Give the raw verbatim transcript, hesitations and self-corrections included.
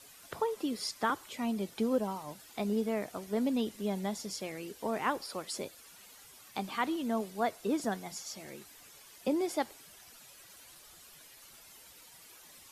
point do you stop trying to do it all and either eliminate the unnecessary or outsource it? And how do you know what is unnecessary? In this episode,